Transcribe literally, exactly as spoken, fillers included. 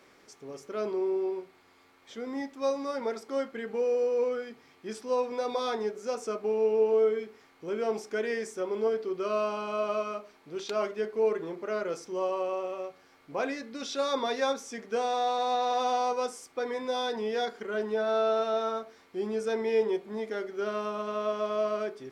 страну. Шумит волной морской прибой и словно манит за собой. Плывем скорей со мной туда, душа, где корнем проросла. Болит душа моя всегда, воспоминания храня, и не заменит никогда